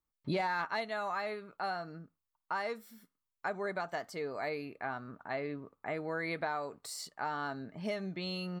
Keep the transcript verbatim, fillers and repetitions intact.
Yeah, I know. I've um I've I worry about that too. I um I I worry about um him being